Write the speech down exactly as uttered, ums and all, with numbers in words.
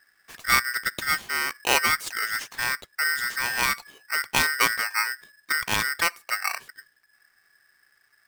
Arbeitslosigkeit, Unsicherheit und Unsicherheit in einen Topf geworfen.